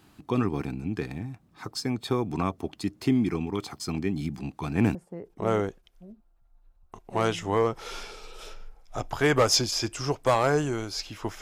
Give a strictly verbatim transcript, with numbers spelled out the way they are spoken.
문건을 벌였는데 학생처 문화복지팀 이름으로 작성된 이 문건에는 ouais, ouais. Ouais, je vois. Après, bah, c'est, c'est toujours pareil. Ce qu'il faut